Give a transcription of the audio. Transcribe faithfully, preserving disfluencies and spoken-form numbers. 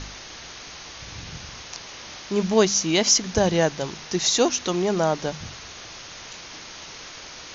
Не бойся, я всегда рядом. Ты все, что мне надо.